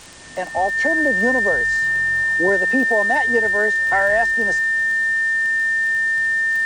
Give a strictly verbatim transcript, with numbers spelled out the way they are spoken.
an alternative universe where the people in that universe are asking us